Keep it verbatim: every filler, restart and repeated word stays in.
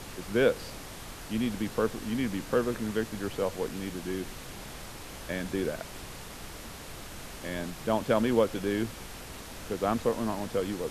is this. You need to be perfect. You need to be perfectly convicted yourself what you need to do, and do that. And don't tell me what to do, because I'm certainly not going to tell you what